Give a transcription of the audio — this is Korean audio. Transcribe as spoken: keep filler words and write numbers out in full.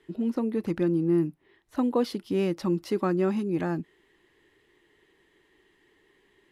홍성규 대변인은 선거 시기에 정치 관여 행위란